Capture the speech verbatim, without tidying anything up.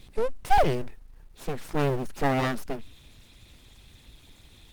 "You did," she flew with curiosity.